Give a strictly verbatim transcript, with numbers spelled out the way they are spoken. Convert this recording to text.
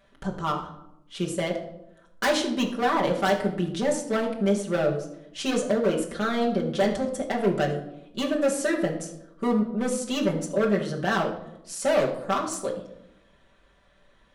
"Papa," she said, "I should be glad if I could be just like Miss Rose. She is always kind and gentle to everybody, even the servants whom Miss Stevens orders about so crossly."